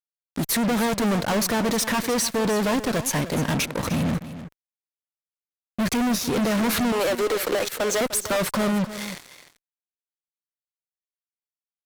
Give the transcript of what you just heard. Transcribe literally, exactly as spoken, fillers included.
Die Zubereitung und Ausgabe des Kaffees würde weitere Zeit in Anspruch nehmen. Nachdem ich in der Hoffnung, er würde vielleicht von selbst draufkommen,